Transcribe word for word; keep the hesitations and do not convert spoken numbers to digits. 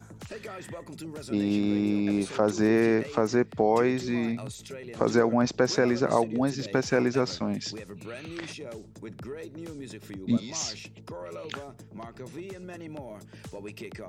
e fazer, fazer pós e fazer alguma especializa, algumas especializações. Isso.